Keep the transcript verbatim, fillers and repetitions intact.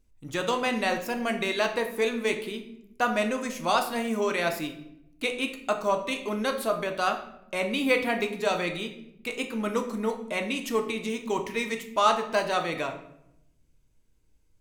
ਜਦੋਂ ਮੈਂ Nelson Mandela 'ਤੇ ਫ਼ਿਲਮ ਵੇਖੀ ਤਾਂ ਮੈਨੂੰ ਵਿਸ਼ਵਾਸ ਨਹੀਂ ਹੋ ਰਿਹਾ ਸੀ ਕਿ ਇੱਕ ਅਖੌਤੀ ਉੱਨਤ ਸੱਭਿਅਤਾ ਇੰਨੀ ਹੇਠਾਂ ਡਿੱਗ ਜਾਵੇਗੀ ਕਿ ਇੱਕ ਮਨੁੱਖ ਨੂੰ ਇੰਨੀ ਛੋਟੀ ਜਿਹੀ ਕੋਠੜੀ ਵਿੱਚ ਪਾ ਦਿੱਤਾ ਜਾਵੇਗਾ।